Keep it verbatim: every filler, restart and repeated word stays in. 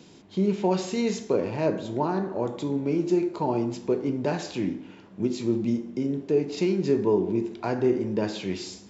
he foresees perhaps one or two major coins per industry which will be interchangeable with other industries